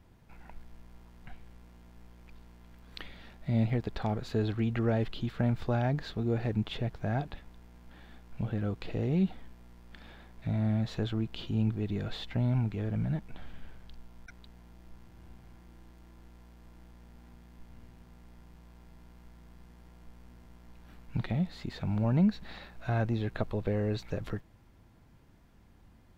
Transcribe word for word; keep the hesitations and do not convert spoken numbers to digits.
And here at the top it says rederive keyframe flags. We'll go ahead and check that. We'll hit OK. And it says rekeying video stream. We'll give it a minute. Okay, see some warnings. Uh, these are a couple of errors that